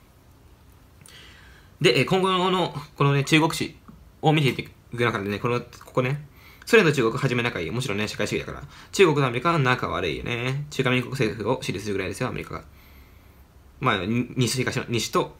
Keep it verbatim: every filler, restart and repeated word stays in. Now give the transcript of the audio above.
で、今後の、このね、中国史を見ていく中でね、この、ここね、ソ連と中国はじめ仲いい。もちろんね、社会主義だから。中国とアメリカは仲悪いよね。中華民国政府を支持するぐらいですよ、アメリカが。まあ、西と東の、西と